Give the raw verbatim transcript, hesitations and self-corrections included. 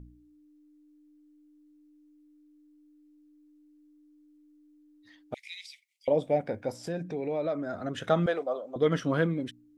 خلاص بقى ك- كسلت واللي هو لا، ما- انا مش هكمل، الموضوع مش مهم، مش